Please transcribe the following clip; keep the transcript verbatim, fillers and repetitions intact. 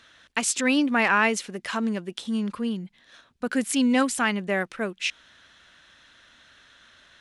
I strained my eyes for the coming of the king and queen, but could see no sign of their approach.